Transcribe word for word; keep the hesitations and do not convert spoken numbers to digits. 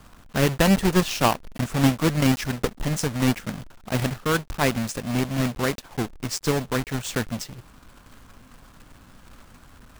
I had been to this shop, and from a good-natured but pensive matron I had heard tidings that made my bright hope a still brighter certainty.